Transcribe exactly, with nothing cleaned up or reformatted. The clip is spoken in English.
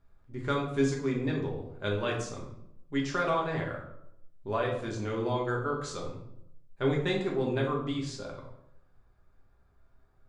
Become physically nimble and lightsome. We tread on air. Life is no longer irksome, and we think it will never be so.